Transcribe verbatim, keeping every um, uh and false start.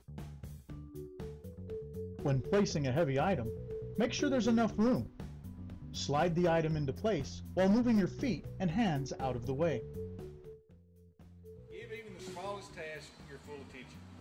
When placing a heavy item, make sure there's enough room. Slide the item into place while moving your feet and hands out of the way. Give even the smallest task your full attention.